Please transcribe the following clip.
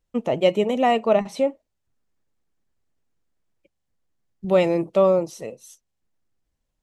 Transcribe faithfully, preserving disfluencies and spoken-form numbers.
¿Ya tienes la decoración? Bueno, entonces,